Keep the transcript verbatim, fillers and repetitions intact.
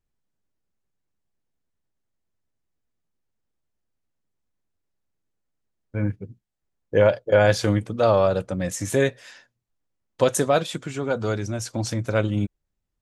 Eu, eu acho muito da hora também. Assim, você pode ser vários tipos de jogadores, né? Se concentrar ali